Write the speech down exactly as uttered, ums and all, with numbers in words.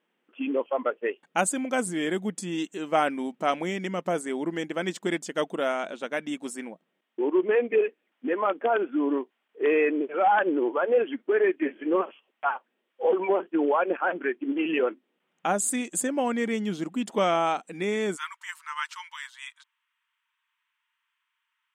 tinofamba sei. Asi mungazive here kuti vanhu pamwe nemapazi ehurumende vane chikwereti chakakura zvakadii kuzinwa? Hurumende nemakanzuru eh, nevanhu vane zvikwereti zvinosvika almost one hundred million. Asi semaonero enyu zviri kuitwa neZANU P F navachombo izvi